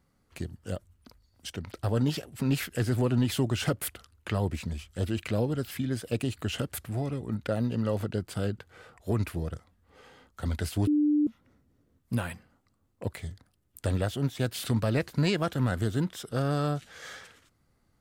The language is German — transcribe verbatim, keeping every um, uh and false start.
geben. Ja, stimmt. Aber nicht, nicht, es wurde nicht so geschöpft, glaube ich nicht. Also ich glaube, dass vieles eckig geschöpft wurde und dann im Laufe der Zeit rund wurde. Kann man das so? Nein. Okay. Dann lass uns jetzt zum Ballett. Nee, warte mal, wir sind... Äh